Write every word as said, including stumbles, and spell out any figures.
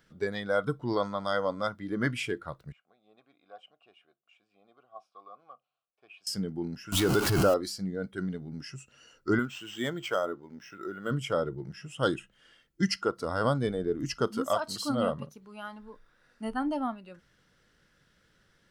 Deneylerde kullanılan hayvanlar bilime bir şey katmış mı? Yeni bir ilaç mı keşfetmişiz? Yeni bir hastalığın mı teşhisini bulmuşuz ya da tedavisini, yöntemini bulmuşuz? Ölümsüzlüğe mi çare bulmuşuz? Ölüme mi çare bulmuşuz? Hayır. Üç katı, hayvan deneyleri üç katı artmasına rağmen. Nasıl açıklanıyor peki bu? Yani bu neden devam ediyor?